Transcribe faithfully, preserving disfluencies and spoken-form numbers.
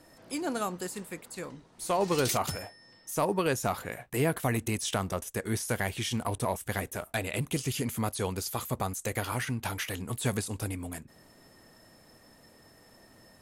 Innenraumdesinfektion. Saubere Sache. Saubere Sache. Der Qualitätsstandard der österreichischen Autoaufbereiter. Eine entgeltliche Information des Fachverbands der Garagen, Tankstellen und Serviceunternehmungen.